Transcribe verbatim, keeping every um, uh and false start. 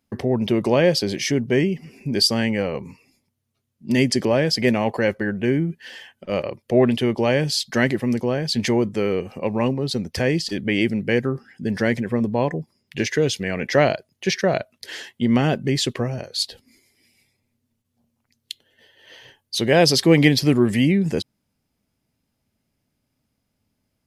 poured into a glass as it should be. This thing um, needs a glass. Again, all craft beer do. Uh, pour it into a glass, drank it from the glass, enjoyed the aromas and the taste. It'd be even better than drinking it from the bottle. Just trust me on it. Try it. Just try it. You might be surprised. So guys, let's go ahead and get into the review. That's